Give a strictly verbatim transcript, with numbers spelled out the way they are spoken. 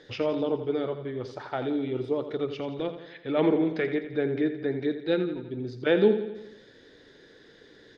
ما شاء الله، ربنا يا رب يوسعها عليه ويرزقك كده ان شاء الله. الامر ممتع جدا جدا جدا بالنسبه له.